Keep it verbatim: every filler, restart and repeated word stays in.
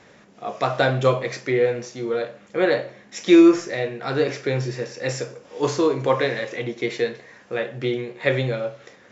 uh, part time job experience, you like I mean like skills and other experiences as as also important as education, like being having a